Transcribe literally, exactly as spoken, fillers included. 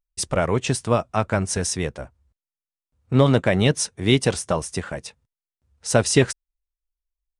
пророчество о конце света. Но, наконец, ветер стал стихать. Со всех